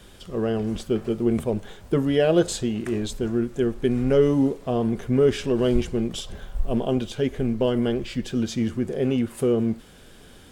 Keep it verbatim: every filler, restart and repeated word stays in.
around the, the, the wind farm. The reality is there, there have been no um, commercial arrangements um, undertaken by Manx Utilities with any firm